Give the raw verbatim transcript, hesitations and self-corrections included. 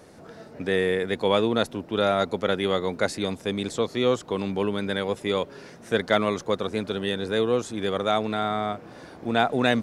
de, de Covadú, una estructura cooperativa con casi once mil socios, con un volumen de negocio cercano a los cuatrocientos millones de euros y de verdad una, una, una